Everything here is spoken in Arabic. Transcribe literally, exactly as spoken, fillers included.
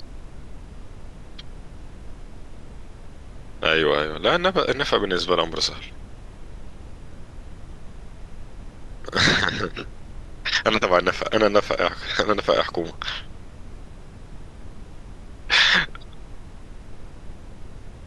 ايوه ايوه، لا النفع النفع بالنسبه لي امر سهل. انا تبع النفع، انا نفع انا نفع حكومه.